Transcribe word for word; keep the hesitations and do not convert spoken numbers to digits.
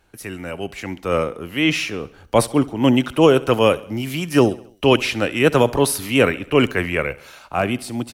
В общем-то, вещь, поскольку ну, никто этого не видел точно, и это вопрос веры, и только веры. А ведь